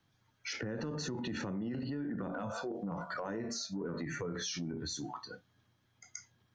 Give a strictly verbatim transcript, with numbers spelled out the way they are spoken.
Später zog die Familie über Erfurt nach Greiz, wo er die Volksschule besuchte.